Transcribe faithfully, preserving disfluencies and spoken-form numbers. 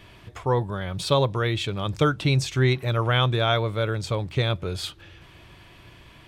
program, celebration on thirteenth Street and around the Iowa Veterans Home campus.